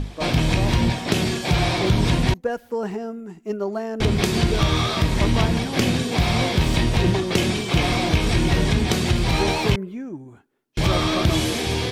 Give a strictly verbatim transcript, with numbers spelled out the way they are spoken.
Bethlehem in the land of Judah are by no means least among the nations, for from you shall come a